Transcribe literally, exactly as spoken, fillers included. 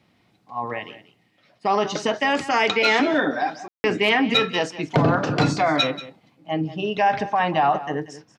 already. So I'll let you set that aside, Dan. Sure, absolutely. Because Dan did this before we started, and he got to find out that it's